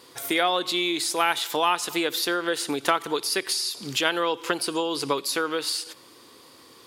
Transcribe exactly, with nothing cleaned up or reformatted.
theology slash philosophy of service, and we talked about six general principles about service.